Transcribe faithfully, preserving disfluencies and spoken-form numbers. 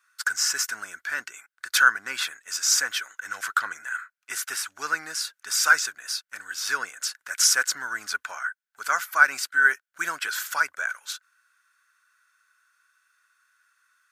is consistently impending, determination is essential in overcoming them. It's this willingness, decisiveness, and resilience that sets Marines apart. With our fighting spirit, we don't just fight battles.